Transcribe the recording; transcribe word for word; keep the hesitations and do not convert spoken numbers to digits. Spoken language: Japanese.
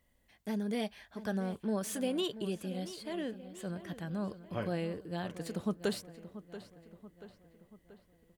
なので他のもうすでに入れていらっしゃるその方のお声があるとちょっとほっとして、